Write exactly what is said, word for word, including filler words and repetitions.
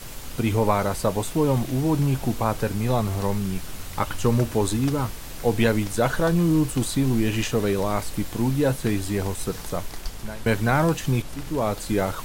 Prihovára sa vo svojom úvodníku páter Milan Hromník. A k čomu pozýva? Objaviť zachraňujúcu silu Ježišovej lásky prúdiacej z jeho srdca. Najmä v náročných situáciách